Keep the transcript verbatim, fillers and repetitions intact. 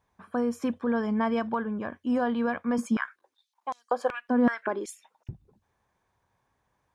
Fue discípulo de Nadia Boulanger y Olivier Messiaen en el Conservatorio de París.